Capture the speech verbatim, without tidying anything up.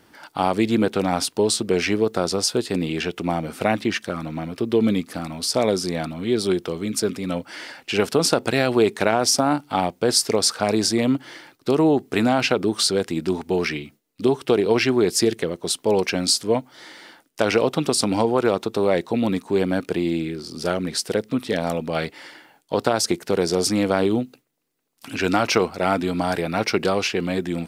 A vidíme to na spôsobe života zasvetených, že tu máme františkánov, máme tu dominikánov, salesiánov, jezuitov, vincentínov. Čiže v tom sa prejavuje krása a pestrosť chariziem, ktorú prináša Duch Svätý, Duch Boží. Duch, ktorý oživuje cirkev ako spoločenstvo. Takže o tomto som hovoril a toto aj komunikujeme pri vzájomných stretnutiach alebo aj otázky, ktoré zaznievajú, že na čo Rádio Mária, na čo ďalšie médium